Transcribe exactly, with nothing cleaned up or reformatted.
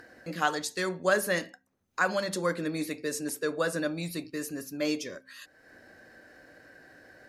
in college, there wasn't, I wanted to work in the music business. There wasn't a music business major.